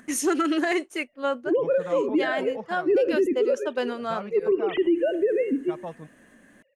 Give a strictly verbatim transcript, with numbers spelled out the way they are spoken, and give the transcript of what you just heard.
Sonunu açıkladı. Yani tam ne gösteriyorsa ben onu anlıyorum.